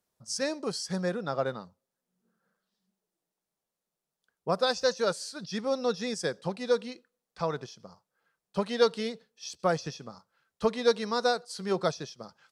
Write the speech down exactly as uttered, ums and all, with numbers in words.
全部責める流れなの。私たちは自分の人生、時々倒れてしまう。時々失敗してしまう。時々まだ罪を犯してしまう。